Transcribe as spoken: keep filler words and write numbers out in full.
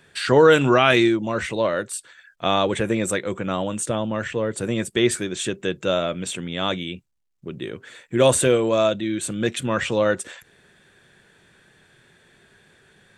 Shorin Ryu martial arts, uh, which I think is like Okinawan style martial arts. I think it's basically the shit that uh, Mister Miyagi would do. He'd also uh, do some mixed martial arts.